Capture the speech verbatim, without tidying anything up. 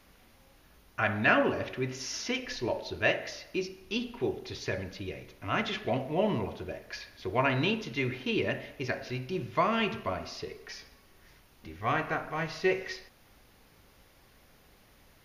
I'm now left with six lots of x is equal to seventy-eight, and I just want one lot of x. So what I need to do here is actually divide by six. Divide that by six.